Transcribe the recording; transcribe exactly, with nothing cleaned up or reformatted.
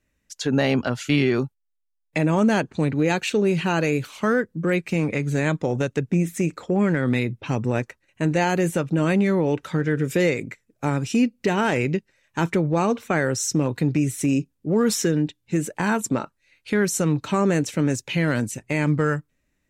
to name a few. And on that point, we actually had a heartbreaking example that the B C coroner made public, and that is of nine-year-old Carter Vig. Uh, he died after wildfire smoke in B C worsened his asthma. Here are some comments from his parents, Amber.